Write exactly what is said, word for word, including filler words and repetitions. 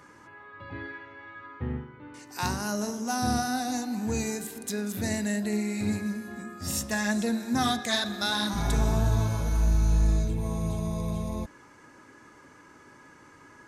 I'll align with divinity, stand and knock at my door.